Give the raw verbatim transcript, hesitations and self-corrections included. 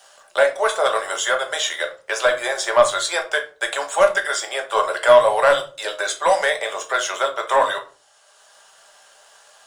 La encuesta de la Universidad de Michigan es la evidencia más reciente de que un fuerte crecimiento del mercado laboral y el desplome en los precios del petróleo